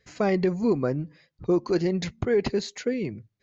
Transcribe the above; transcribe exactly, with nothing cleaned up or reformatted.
Find a woman who could interpret his dream.